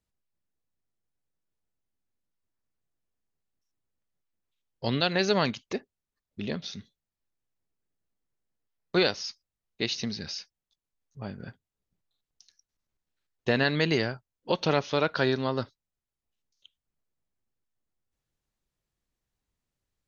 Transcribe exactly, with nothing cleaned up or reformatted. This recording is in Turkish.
Onlar ne zaman gitti? Biliyor musun? Bu yaz. Geçtiğimiz yaz. Vay be. Denenmeli ya. O taraflara kayılmalı.